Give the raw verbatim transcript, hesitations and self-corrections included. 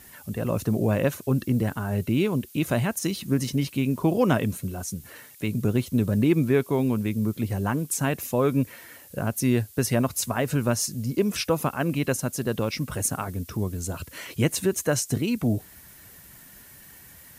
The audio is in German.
Und der läuft im O R F und in der A R D. Und Eva Herzig will sich nicht gegen Corona impfen lassen. Wegen Berichten über Nebenwirkungen und wegen möglicher Langzeitfolgen. Da hat sie bisher noch Zweifel, was die Impfstoffe angeht. Das hat sie der Deutschen Presseagentur gesagt. Jetzt wird das Drehbuch